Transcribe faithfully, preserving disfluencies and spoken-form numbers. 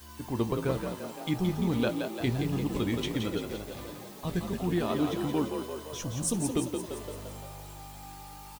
കുടുംബക്കാർ ഇതൊന്നുമല്ല എന്നിൽ നിന്ന് പ്രതീക്ഷിക്കുന്നത്. അതൊക്കെ കൂടി ആലോചിക്കുമ്പോൾ ശ്വാസം മുട്ടും.